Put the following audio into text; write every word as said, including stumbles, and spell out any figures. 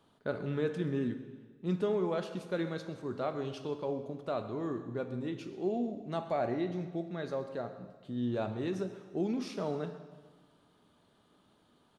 Cara, um metro e meio. Então eu acho que ficaria mais confortável a gente colocar o computador, o gabinete, ou na parede, um pouco mais alto que a, que a mesa, ou no chão, né?